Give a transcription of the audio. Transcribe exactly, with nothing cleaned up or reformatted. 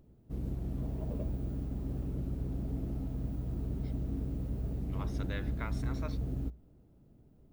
Nossa, deve ficar sensacional.